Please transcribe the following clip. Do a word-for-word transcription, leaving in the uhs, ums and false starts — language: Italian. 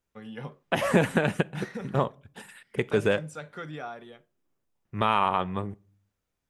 io. No, che Tanto cos'è? un sacco di aria. Ma, ma